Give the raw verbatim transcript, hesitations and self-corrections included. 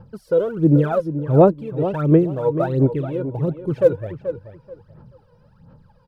सरल विन्यास हवा की दिशा में नौकायन के लिए बहुत कुशल है।